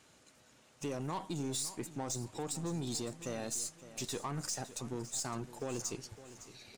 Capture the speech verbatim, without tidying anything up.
They are not used with modern portable media players due to unacceptable sound quality.